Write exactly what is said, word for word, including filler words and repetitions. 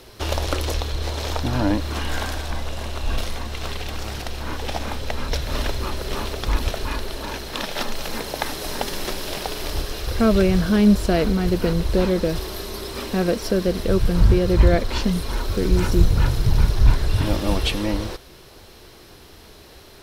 All right. Probably in hindsight might have been better to have it so that it opens the other direction for easy. I don't know what you mean.